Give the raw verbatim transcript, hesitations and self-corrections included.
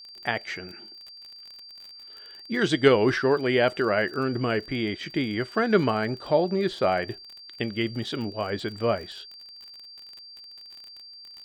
Action. Years ago, shortly after I earned my P H D, a friend of mine called me aside and gave me some wise advice.